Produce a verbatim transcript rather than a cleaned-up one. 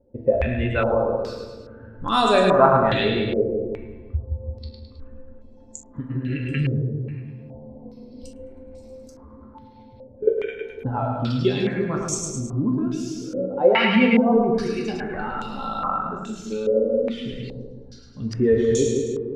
Gefährten dieser Wolf. Ah, seine Sachen erledigt. Na, ging hier eigentlich irgendwas Gutes? Ah ja, hier genau die Treter. Ja, das ist äh, nicht schlecht. Und hier steht